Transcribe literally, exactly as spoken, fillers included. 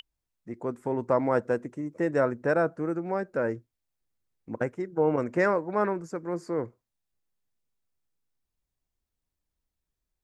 E quando for lutar Muay Thai, tem que entender a literatura do Muay Thai. Mas que bom, mano. Quem é, como é o nome do seu professor?